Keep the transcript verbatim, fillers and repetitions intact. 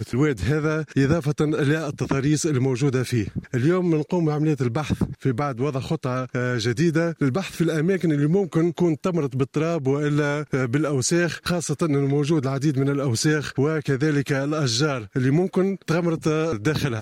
الواد هذا إضافة إلى التضاريس الموجودة فيه. اليوم نقوم بعملية البحث في بعد وضع خطة جديدة للبحث في الأماكن اللي ممكن تكون تمرت بالتراب وإلا بالأوساخ، خاصة أنه موجود العديد من الأوساخ وكذلك الأشجار اللي ممكن تغمرت داخلها.